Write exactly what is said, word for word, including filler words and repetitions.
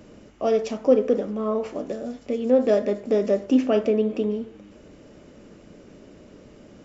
or the charcoal they put the mouth or the the you know the the the the teeth whitening thingy